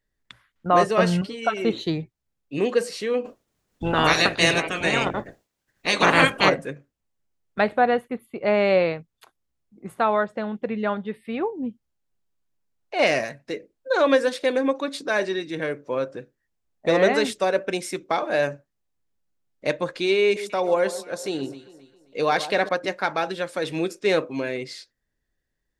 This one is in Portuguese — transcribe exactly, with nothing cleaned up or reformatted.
Mas eu Nossa, acho nunca que assisti. nunca assistiu, vale Nossa, a pena acredito que também. não. É igual Harry Parece que é. Potter. Mas parece que se- é, Star Wars tem um trilhão de filme. É, te- não, mas acho que é a mesma quantidade ali de Harry Potter. Pelo menos a É? história principal é. É porque Star Wars, assim, eu acho que era pra ter acabado já faz muito tempo, mas